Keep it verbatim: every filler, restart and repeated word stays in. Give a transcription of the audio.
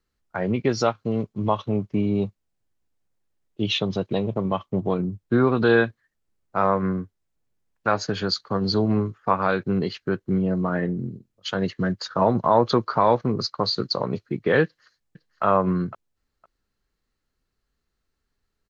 einige Sachen machen, die, die ich schon seit längerem machen wollen würde. Ähm, Klassisches Konsumverhalten. Ich würde mir mein, wahrscheinlich mein Traumauto kaufen. Das kostet jetzt auch nicht viel Geld. Ähm,